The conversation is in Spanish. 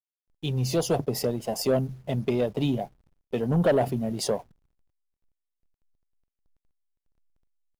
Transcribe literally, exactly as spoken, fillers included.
Inició su especialización en pediatría, pero nunca la finalizó.